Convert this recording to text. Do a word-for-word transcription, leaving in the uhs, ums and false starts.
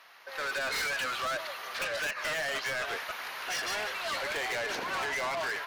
Coming down, and it was right there. Yeah, exactly. Okay, guys, here we go on three.